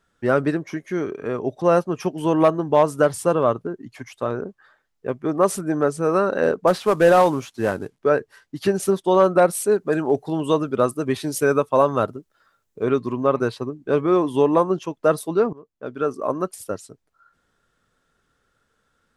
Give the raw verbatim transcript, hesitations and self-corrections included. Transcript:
Yani benim çünkü e, okul hayatımda çok zorlandığım bazı dersler vardı. iki üç tane. Ya böyle nasıl diyeyim mesela e, başıma bela olmuştu yani. Ben ikinci sınıfta olan dersi benim okulum uzadı biraz da beşinci senede falan verdim. Öyle durumlar da yaşadım. Yani böyle zorlandığın çok ders oluyor mu? Ya biraz anlat istersen.